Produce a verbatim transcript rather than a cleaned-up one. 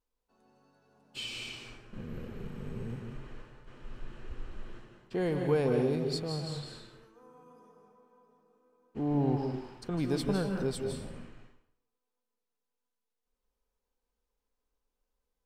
Jerry Way sauce. Ooh, it's gonna be this one or this one?